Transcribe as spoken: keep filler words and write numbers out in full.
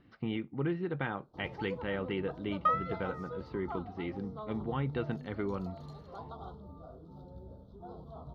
Can you, what is it about X-linked A L D that leads to the development of cerebral disease, and, and why doesn't everyone